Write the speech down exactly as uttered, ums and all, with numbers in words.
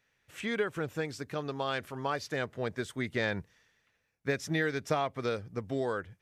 A few different things that come to mind from my standpoint this weekend that's near the top of the, the board.